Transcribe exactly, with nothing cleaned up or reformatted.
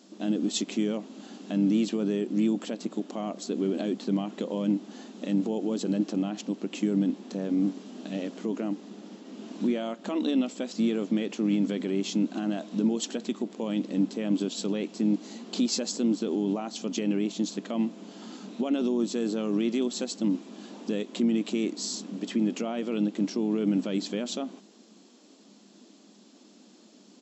and it was secure. And these were the real critical parts that we went out to the market on in what was an international procurement um, uh, programme. We are currently in our fifth year of Metro reinvigoration, and at the most critical point in terms of selecting key systems that will last for generations to come. One of those is our radio system that communicates between the driver and the control room and vice versa.